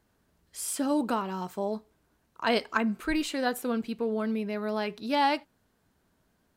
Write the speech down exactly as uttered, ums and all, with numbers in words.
So god-awful. I, I'm pretty sure that's the one people warned me. They were like, yeah,